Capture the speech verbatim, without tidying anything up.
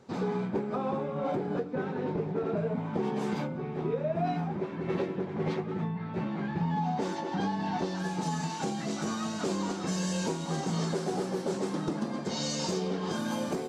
Oh, it's gonna be good. Yeah.